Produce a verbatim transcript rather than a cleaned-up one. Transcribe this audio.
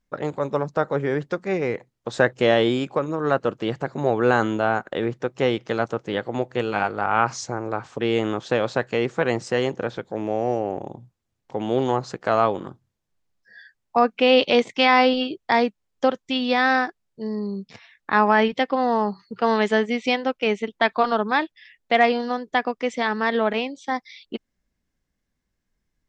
En cuanto a los tacos, yo he visto que, o sea, que ahí cuando la tortilla está como blanda, he visto que ahí que la tortilla como que la, la asan, la fríen, no sé, o sea, ¿qué diferencia hay entre eso? ¿Cómo, cómo uno hace cada uno? Ok, es que hay, hay tortilla mm, aguadita como, como me estás diciendo, que es el taco normal, pero hay un, un taco que se llama Lorenza